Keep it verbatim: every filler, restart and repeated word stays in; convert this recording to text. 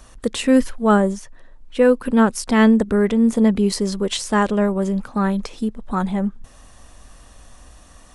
The truth was, Joe could not stand the burdens and abuses which Sadler was inclined to heap upon him.